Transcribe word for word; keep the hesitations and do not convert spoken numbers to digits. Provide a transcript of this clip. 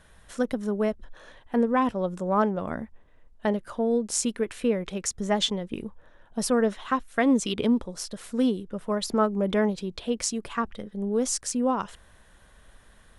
flick of the whip, and the rattle of the lawnmower, and a cold, secret fear takes possession of you, a sort of half-frenzied impulse to flee before smug modernity takes you captive and whisks you off.